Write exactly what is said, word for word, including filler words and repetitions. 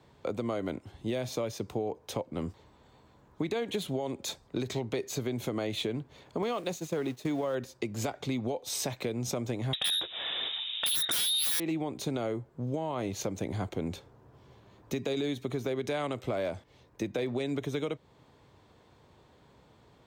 At the moment, yes, I support Tottenham. We don't just want little bits of information, and we aren't necessarily too worried exactly what second something happened. We really want to know why something happened. Did they lose because they were down a player? Did they win because they got a...